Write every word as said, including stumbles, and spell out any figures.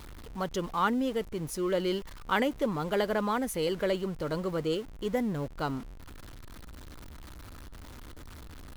மற்றும் ஆன்மீகத்தின் சூழலில் அனைத்து மங்களகரமான செயல்களையும் தொடங்குவதே இதன் நோக்கம்.